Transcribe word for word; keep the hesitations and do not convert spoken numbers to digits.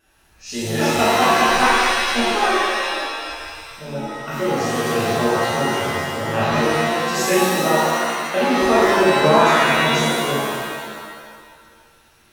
She has. I think it's just a whole country. Just thinking about, I think quite a good grasp.